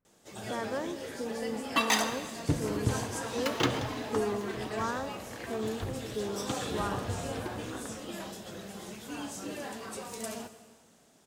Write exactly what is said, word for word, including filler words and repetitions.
seven three nine three eight two one three two one.